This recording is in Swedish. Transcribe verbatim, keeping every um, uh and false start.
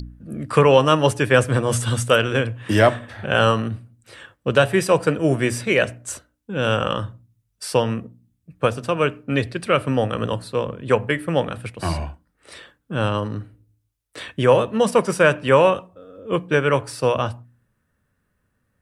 corona måste ju finnas med någonstans där, eller hur? Japp. Um, och där finns också en ovisshet uh, som på ett sätt har varit nyttigt tror jag för många, men också jobbig för många förstås. Ja. Um, jag måste också säga att jag upplever också att